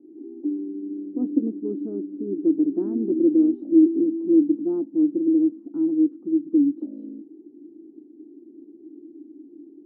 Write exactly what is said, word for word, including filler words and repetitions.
Poštovni slušalci, dobar dan, dobrodošli u Klub dva, pozdravlja vas Ana Vučković-Denčić.